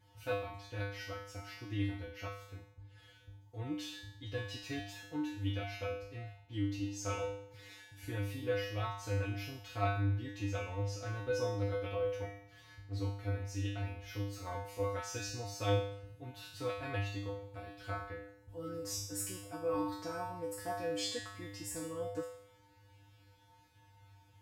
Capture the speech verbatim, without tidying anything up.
Verband der Schweizer Studierendenschaften und Identität und Widerstand im Beauty-Salon. Für viele schwarze Menschen tragen Beauty-Salons eine besondere Bedeutung. So können sie ein Schutzraum vor Rassismus sein und zur Ermächtigung beitragen. Und es geht aber auch darum, jetzt gerade im Stück Beauty-Salon, dass